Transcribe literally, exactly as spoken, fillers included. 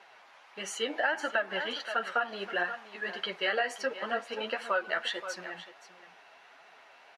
Wir sind also beim Bericht von Frau Niebler über die Gewährleistung unabhängiger Folgenabschätzungen.